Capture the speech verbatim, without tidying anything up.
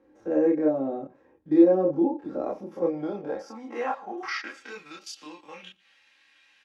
Träger der Burggrafen von Nürnberg sowie der Hochstifte Würzburg und